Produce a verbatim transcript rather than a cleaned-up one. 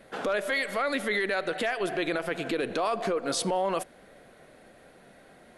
But I figured, finally figured out the cat was big enough I could get a dog coat and a small enough